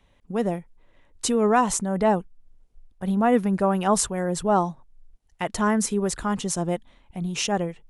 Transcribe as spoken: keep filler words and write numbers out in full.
Whither? To Arras, no doubt. But he might have been going elsewhere as well. At times he was conscious of it, and he shuddered.